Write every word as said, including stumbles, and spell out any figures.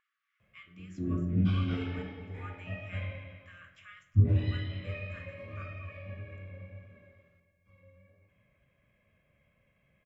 And this was not even before they had the chance to even enter the public.